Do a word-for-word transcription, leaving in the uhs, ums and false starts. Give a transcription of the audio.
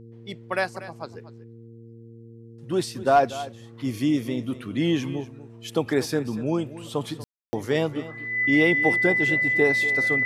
e pressa para fazer. Duas cidades que vivem do turismo, estão crescendo muito, estão se desenvolvendo, e é importante a gente ter essa estação de